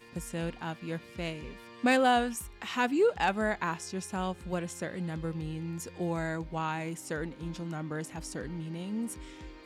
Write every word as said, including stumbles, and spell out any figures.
episode of Your Fave. My loves, have you ever asked yourself what a certain number means or why certain angel numbers have certain meanings?